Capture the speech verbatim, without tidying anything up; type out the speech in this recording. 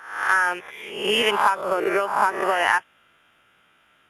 Um, he even talked about, the girls talked about it after.